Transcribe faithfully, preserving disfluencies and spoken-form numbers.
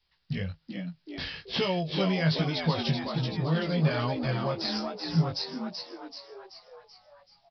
Yeah, yeah, yeah. So, so let me ask you this question: where are they now, and what's what's